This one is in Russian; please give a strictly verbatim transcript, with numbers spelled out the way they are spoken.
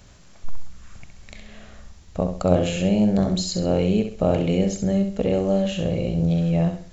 покажи нам свои полезные приложения